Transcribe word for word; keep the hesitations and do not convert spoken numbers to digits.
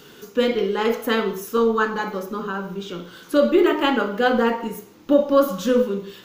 spend a lifetime with someone that does not have vision. So be that kind of girl that is purpose driven.